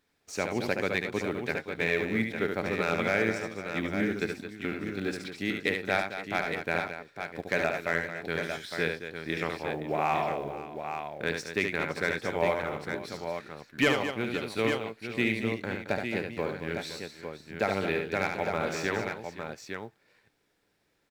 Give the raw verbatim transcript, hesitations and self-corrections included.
Le cerveau, ça ne connecte pas tout le temps. Mais oui, tu peux faire ça dans la braise, et oui, je vais te l'expliquer étape par étape pour qu'à la fin, tu as un succès. Les gens font « wow! » Un stick dans la braise, tu vas voir. Puis en plus de ça, je t'ai mis un paquet de bonus dans la formation.